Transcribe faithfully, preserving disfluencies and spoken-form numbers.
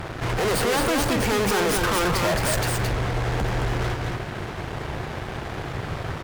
And its reference depends on its context.